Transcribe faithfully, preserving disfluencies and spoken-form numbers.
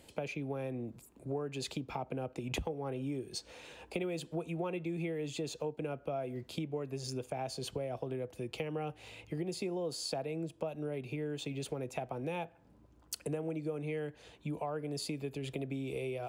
especially when words just keep popping up that you don't want to use. Okay, anyways, what you want to do here is just open up uh, your keyboard. This is the fastest way. I'll hold it up to the camera. You're going to see a little settings button right here, so you just want to tap on that. And then when you go in here, you are going to see that there's going to be a,